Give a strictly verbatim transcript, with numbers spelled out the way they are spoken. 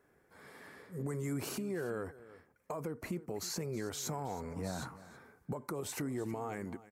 When you hear other people sing your songs, yeah. what goes through your mind